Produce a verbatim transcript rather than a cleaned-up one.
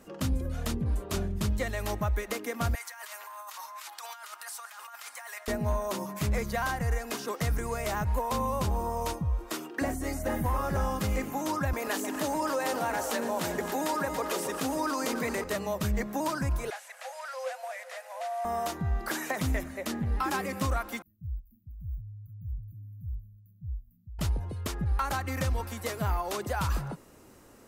Jelengo pape de que mame jalengo. Tunga rote soda mame jale kengo. Ejare rengu everywhere I go. Blessings that follow me. Ipulwe mina sipulu engara sengo. Ipulwe koto sipulu ipende tengo. Ipulwe kila sipulu emo etengo. Ara di turaki. Ara di remo ki jenga oja.